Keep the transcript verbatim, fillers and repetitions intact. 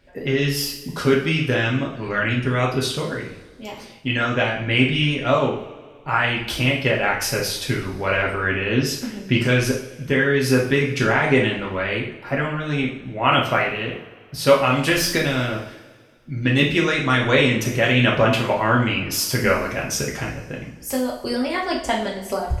is could be them learning throughout the story. Yeah. You know, that maybe, oh, I can't get access to whatever it is mm-hmm. because there is a big dragon in the way. I don't really want to fight it. So I'm just going to manipulate my way into getting a bunch of armies to go against it, kind of thing. So we only have like ten minutes left.